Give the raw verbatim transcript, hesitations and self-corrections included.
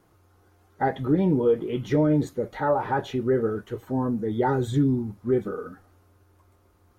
At Greenwood it joins the Tallahatchie River to form the Yazoo River.